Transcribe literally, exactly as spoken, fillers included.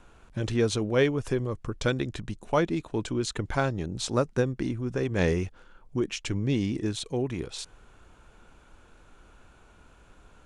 and he has a way with him of pretending to be quite equal to his companions, let them be who they may, which to me is odious.